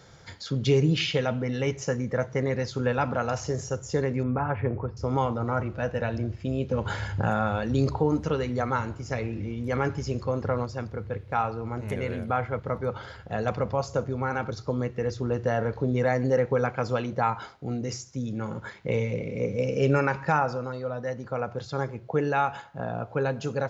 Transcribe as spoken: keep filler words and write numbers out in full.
suggerisce la bellezza di trattenere sulle labbra la sensazione di un bacio in questo modo, no? Ripetere all'infinito uh, l'incontro degli amanti, sai, gli amanti si incontrano sempre per caso, mantenere il bacio è proprio eh, la proposta più umana per scommettere sulle terre, quindi rendere quella casualità un destino, e, e, e non a caso, no? Io la dedico alla persona che quella, uh, quella geografia